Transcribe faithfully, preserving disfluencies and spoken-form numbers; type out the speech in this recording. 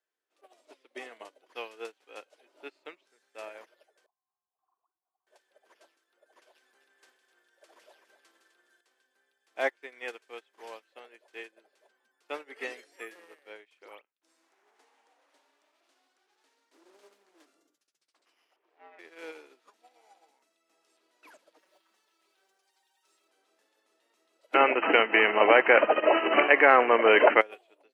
It's a beat 'em up, that's all it is, but it's just Simpson style. Actually, near the first boss, some of these stages, some of the beginning stages are very short. Yes. I'm just gonna beat him up. I got, I got unlimited credits with this